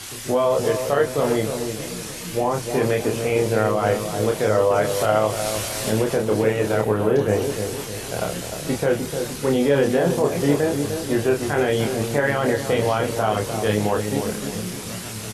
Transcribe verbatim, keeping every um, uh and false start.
Well, it starts when we want to make a change in our life and look at our lifestyle and look at the way that we're living. Uh, because when you get a dental treatment, you're just kind of, you can carry on your same lifestyle and keep getting more treatment.